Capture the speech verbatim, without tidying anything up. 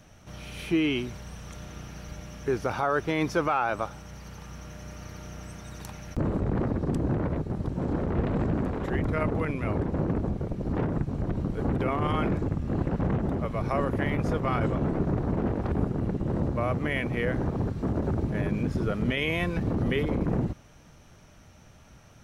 She is the hurricane survivor. Treetop windmill. The dawn of a hurricane survivor. Bob Mann here, and this is a man-made